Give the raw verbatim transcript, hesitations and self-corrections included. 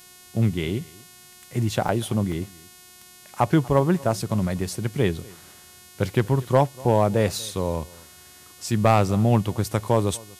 un gay e dice ah io sono gay, ha più probabilità secondo me di essere preso, perché purtroppo adesso si basa molto questa cosa